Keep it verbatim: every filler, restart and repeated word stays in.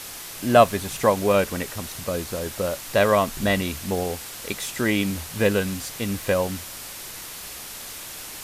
love is a strong word when it comes to Bozo, but there aren't many more extreme villains in film.